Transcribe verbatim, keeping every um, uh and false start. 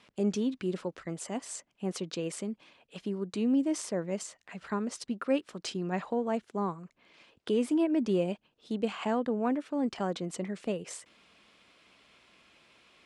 "Indeed, beautiful princess," answered Jason, "if you will do me this service, I promise to be grateful to you my whole life long." Gazing at Medea, he beheld a wonderful intelligence in her face.